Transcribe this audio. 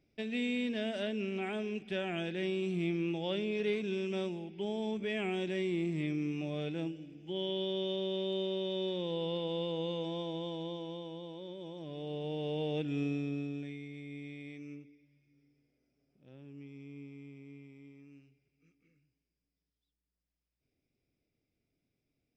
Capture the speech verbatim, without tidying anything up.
الذين أنعمت عليهم غير المغضوب عليهم ولا الضالين آمين.